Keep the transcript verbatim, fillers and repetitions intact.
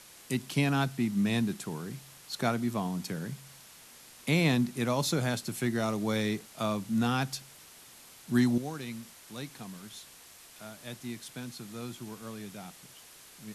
it cannot be mandatory. It's got to be voluntary. And it also has to figure out a way of not rewarding latecomers uh, at the expense of those who were early adopters. I mean,